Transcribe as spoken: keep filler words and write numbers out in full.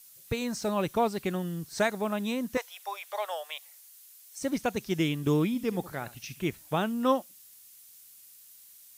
pensano alle cose che non servono a niente, tipo i pronomi. Se vi state chiedendo i democratici che fanno,